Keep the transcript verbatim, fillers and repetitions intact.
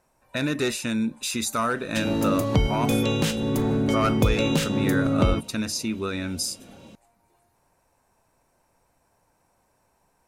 In addition, she starred in the off-Broadway premiere of Tennessee Williams'